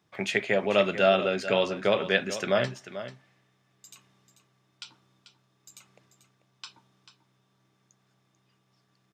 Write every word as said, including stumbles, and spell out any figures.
I can check out what other data those guys have got about this domain.